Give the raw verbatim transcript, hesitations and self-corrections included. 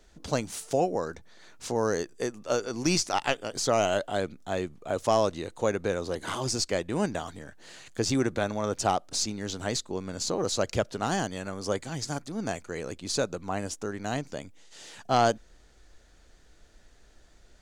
playing forward for it, it, uh, at least. I, I sorry, I, I I followed you quite a bit. I was like, how is this guy doing down here? Because he would have been one of the top seniors in high school in Minnesota. So I kept an eye on you, and I was like, oh, he's not doing that great. Like you said, the minus thirty-nine thing. Uh,